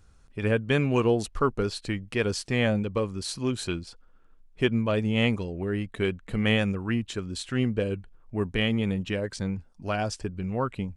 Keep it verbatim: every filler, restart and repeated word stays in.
It had been Woodhull's purpose to get a stand above the sluices, hidden by the angle where he could command the reach of the stream bed where Banion and Jackson last had been working.